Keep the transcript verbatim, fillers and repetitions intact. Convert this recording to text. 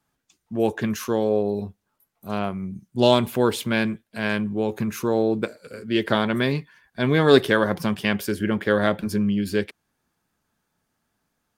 will control um, law enforcement and will control the, the economy. And we don't really care what happens on campuses. We don't care what happens in music.